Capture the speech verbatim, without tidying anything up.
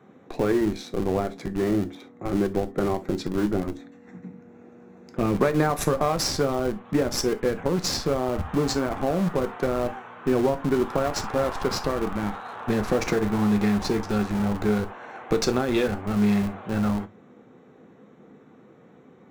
plays of the last two games. Um, they've both been offensive rebounds. Uh, right now for us, uh, yes, it, it hurts uh, losing at home, but uh, you know, welcome to the playoffs. The playoffs just started now. Being frustrated going to game six does you no good. But tonight, yeah, I mean, you know,